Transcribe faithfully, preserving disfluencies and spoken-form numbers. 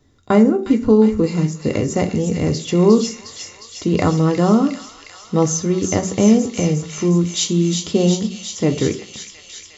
I know people who have the exact name as Jose D'Almeida, Masuri S N and Foo Chee Keng Cedric.